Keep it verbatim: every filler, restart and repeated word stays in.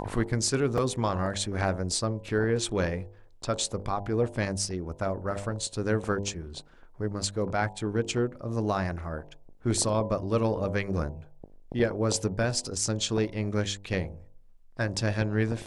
If we consider those monarchs who have in some curious way touched the popular fancy without reference to their virtues, we must go back to Richard of the Lionheart, who saw but little of England, yet was the best essentially English king, and to Henry the